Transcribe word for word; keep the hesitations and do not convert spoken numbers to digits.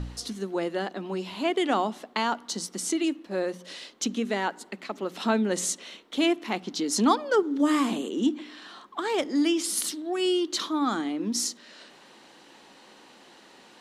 of the weather, and we headed off out to the city of Perth to give out a couple of homeless care packages. And on the way, I at least three times